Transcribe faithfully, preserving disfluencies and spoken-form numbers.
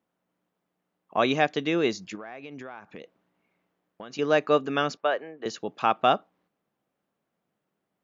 All you have to do is drag and drop it. Once you let go of the mouse button, this will pop up.